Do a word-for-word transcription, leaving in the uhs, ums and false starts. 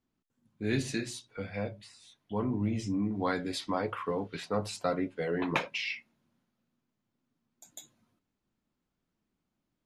This is perhaps one reason why this microbe is not studied very much.